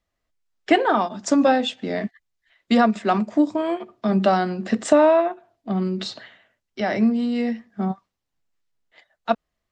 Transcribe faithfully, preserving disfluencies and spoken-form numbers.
Genau, zum Beispiel. Wir haben Flammkuchen und dann Pizza und ja, irgendwie, ja.